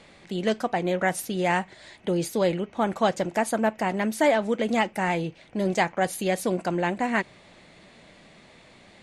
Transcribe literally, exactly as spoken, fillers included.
ตีเลิกเข้าไปในรัสเซียโดยสวยลดพรข้อจำกัดสำหรับการนำใช้อาวุธระยะไกลเนื่องจากรัสเซียส่งกำลังทหาร